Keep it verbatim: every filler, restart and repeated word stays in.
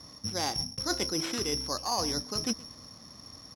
Thread, perfectly suited for all your quilting.